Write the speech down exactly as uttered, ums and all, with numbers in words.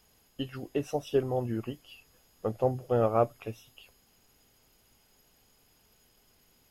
Il joue essentiellement du riq, un tambourin arabe classique.